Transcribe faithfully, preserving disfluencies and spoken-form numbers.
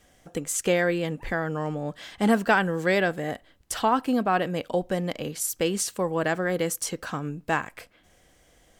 something scary and paranormal and have gotten rid of it, talking about it may open a space for whatever it is to come back.